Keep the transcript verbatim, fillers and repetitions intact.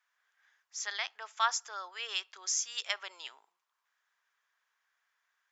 Select the fastest way to Sea Avenue.